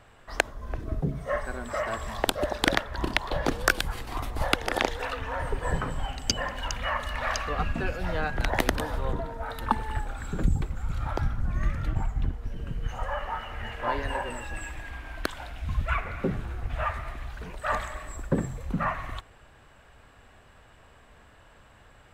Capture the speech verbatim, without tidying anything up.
Tara na start. So after unya natin ito ayan na gano'n siya.